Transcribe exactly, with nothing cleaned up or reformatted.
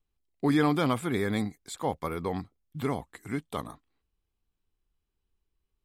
och genom denna förening skapade de drakryttarna.